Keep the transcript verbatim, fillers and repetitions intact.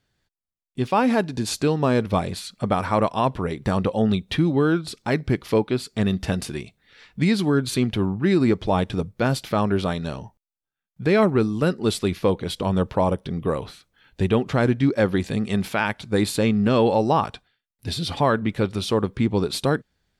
If I had to distill my advice about how to operate down to only two words, I'd pick focus and intensity. These words seem to really apply to the best founders I know. They are relentlessly focused on their product and growth. They don't try to do everything. In fact, they say no a lot. This is hard because the sort of people that start